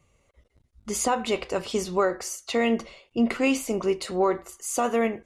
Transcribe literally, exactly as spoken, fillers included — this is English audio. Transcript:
The subject of his works turned increasingly towards Southern